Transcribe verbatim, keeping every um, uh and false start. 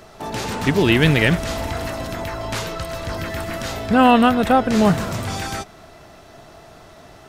People leaving the game? No, I'm not on the top anymore.